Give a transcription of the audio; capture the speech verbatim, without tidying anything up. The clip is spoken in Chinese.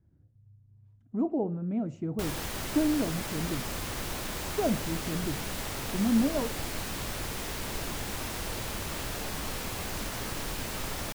如果我们没有学会尊荣权柄、顺服权柄，我们没有